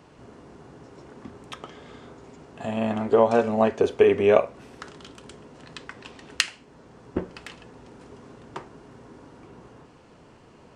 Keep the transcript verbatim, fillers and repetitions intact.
And I'll go ahead and light this baby up.